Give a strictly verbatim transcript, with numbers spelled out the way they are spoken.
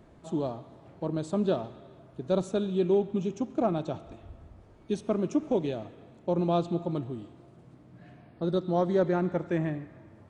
हुआ और मैं समझा कि दरअसल ये लोग मुझे चुप कराना चाहते हैं। इस पर मैं चुप हो गया और नमाज मुकम्मल हुई। हज़रत मुआविया बयान करते हैं